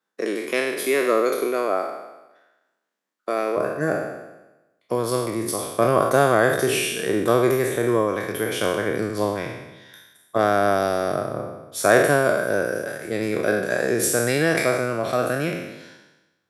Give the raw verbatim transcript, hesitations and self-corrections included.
اللي كانت فيها الدرجات كلها. فوقتها هو نظام جديد صح، فأنا وقتها معرفتش الدرجة دي كانت حلوة ولا كانت وحشة ولا كانت ايه نظامها يعني. ف ساعتها يعني استنينا طلعت من مرحلة تانية